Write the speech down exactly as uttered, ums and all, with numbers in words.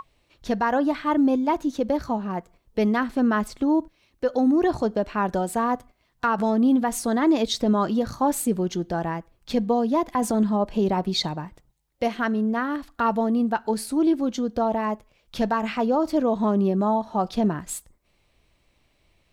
که برای هر ملتی که بخواهد به نحو مطلوب به امور خود بپردازد قوانین و سنن اجتماعی خاصی وجود دارد که باید از آنها پیروی شود. به همین نحو قوانین و اصولی وجود دارد که بر حیات روحانی ما حاکم است.